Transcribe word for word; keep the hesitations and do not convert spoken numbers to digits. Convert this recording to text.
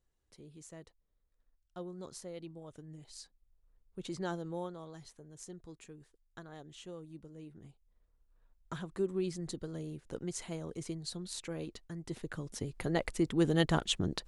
he said. "I will not say any more than this, which is neither more nor less than the simple truth, and I am sure you believe me. I have good reason to believe that Miss Hale is in some strait and difficulty connected with an attachment